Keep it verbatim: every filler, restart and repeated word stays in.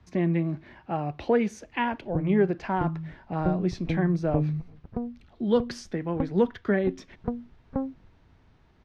standing uh, place at or near the top, uh, at least in terms of looks. They've always looked great.